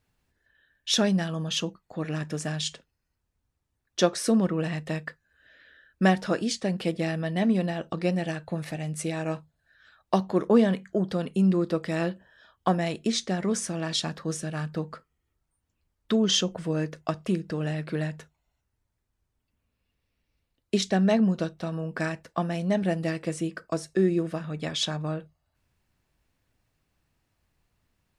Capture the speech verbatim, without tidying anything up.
Sajnálom a sok korlátozást. Csak szomorú lehetek, mert ha Isten kegyelme nem jön el a generál konferenciára, akkor olyan úton indultok el, amely Isten rosszallását hozza rátok. Túl sok volt a tiltó lelkület. Isten megmutatta a munkát, amely nem rendelkezik az ő jóváhagyásával.